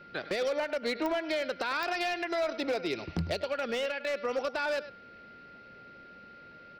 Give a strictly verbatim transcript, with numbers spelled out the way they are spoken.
මේගොල්ලන්ට බිටුමන් ගේන්න තාර ගේන්න නෝර තිබිලා තියෙනවා. එතකොට මේ රටේ ප්‍රමුඛතාවය